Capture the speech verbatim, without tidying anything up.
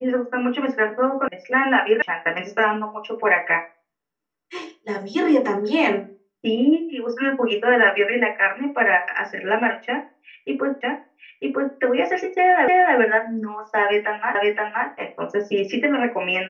Y les gusta mucho mezclar todo con mezclan la birria. También se está dando mucho por acá. La birria también. Sí, y buscan el juguito de la birria y la carne para hacer la maruchan. Y pues ya. Y pues te voy a ser sincera, la, la verdad no sabe tan mal, sabe tan mal. Entonces sí, sí te lo recomiendo.